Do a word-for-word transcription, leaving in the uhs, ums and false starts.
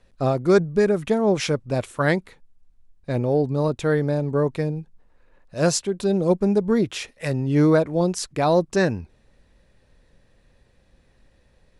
"A good bit of generalship, that, Frank," an old military man broke in. "Esterton opened the breach, and you at once galloped in."